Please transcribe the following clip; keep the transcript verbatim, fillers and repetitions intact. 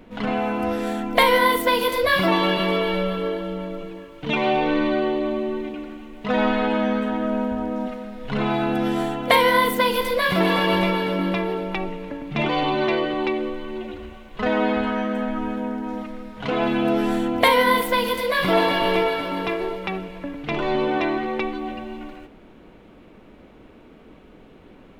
Baby, let's make it tonight. Baby, let's make it tonight. Baby, let's make it tonight.